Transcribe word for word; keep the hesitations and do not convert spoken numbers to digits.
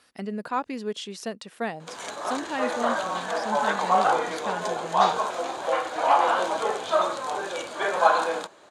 and in the copies which she sent to friends, sometimes one form, sometimes another, was found to have been used.